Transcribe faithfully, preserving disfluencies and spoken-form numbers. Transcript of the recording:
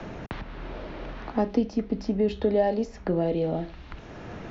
а ты типа тебе что ли алиса говорила